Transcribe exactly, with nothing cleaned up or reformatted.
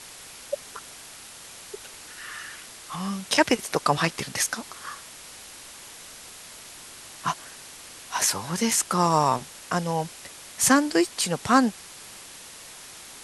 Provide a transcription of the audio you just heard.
ああ、キャベツとかも入ってるんですか？あ、あ、そうですか。あの、サンドイッチのパン